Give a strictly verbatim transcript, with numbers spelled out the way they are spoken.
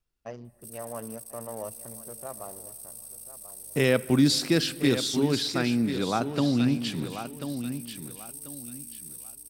Aí criar uma linha cronológica no seu trabalho, né, cara? É por isso que as pessoas é saem de lá tão íntimas.